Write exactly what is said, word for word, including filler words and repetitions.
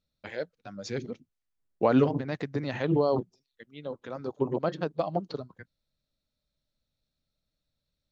بحب لما اسافر، وقال لهم هناك الدنيا حلوه والدنيا جميله والكلام ده كله. مشهد بقى مامته لما كانت